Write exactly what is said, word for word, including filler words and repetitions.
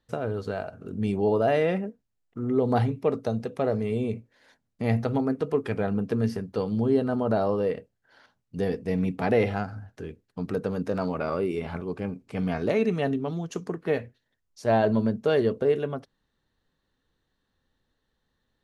¿sabes? O sea, mi boda es lo más importante para mí en estos momentos porque realmente me siento muy enamorado de, de, de mi pareja. Estoy completamente enamorado y es algo que, que me alegra y me anima mucho porque, o sea, al momento de yo pedirle matrimonio,